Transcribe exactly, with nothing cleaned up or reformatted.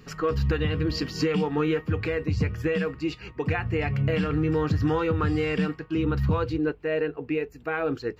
Skąd to nie wiem się wzięło, moje flow kiedyś jak zero, dziś bogaty jak Elon. Mimo że z moją manierą ten klimat wchodzi na teren, obiecywałem przed